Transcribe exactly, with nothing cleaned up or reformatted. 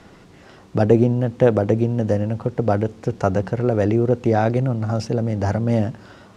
බඩගින්නට බඩගින්න දැනෙනකොට බඩට තද කරලා වැලියුර තියාගෙන උන්වහන්සේලා මේ ධර්මය